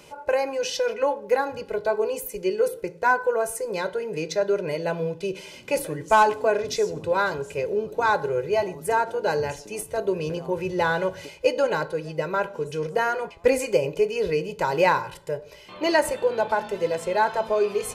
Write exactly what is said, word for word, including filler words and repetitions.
Premio Charlot, grandi protagonisti dello spettacolo, assegnato invece ad Ornella Muti, che sul palco ha ricevuto anche un quadro realizzato dall'artista Domenico Villano e donatogli da Marco Giordano, presidente di Red Italia Art. Nella seconda parte della serata poi le